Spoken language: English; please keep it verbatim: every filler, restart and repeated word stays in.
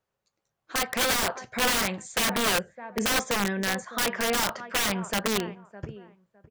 Hikayat Perang Sabi is also known as Hikayat Perang Sabi.